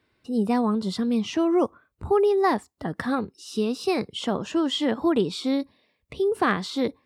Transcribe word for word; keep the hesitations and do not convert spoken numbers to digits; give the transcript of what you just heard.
请你在网址上面输入 polylove 点 com 斜线手术室护理师，拼法是